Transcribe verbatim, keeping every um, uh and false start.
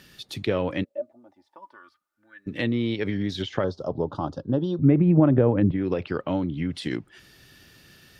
to go and implement these filters when any of your users tries to upload content. Maybe maybe you want to go and do like your own YouTube.